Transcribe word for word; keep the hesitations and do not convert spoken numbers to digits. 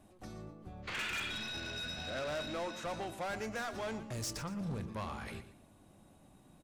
They'll have no trouble finding that one. As time went by,